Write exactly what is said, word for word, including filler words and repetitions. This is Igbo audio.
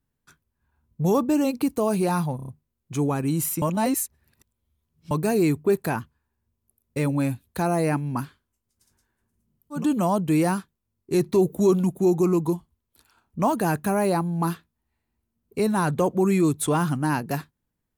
Ma obere nkịta ọhịa ahụ jụwara isi ọ gaghị ekwe ka enwe kara ya mma, ọbụlagodi na ọdụ ya etokwuo nnukwu ogologo, na ọ ga-akara ya mma ị na-adọkpụrụ ya otu ahụ na-aga.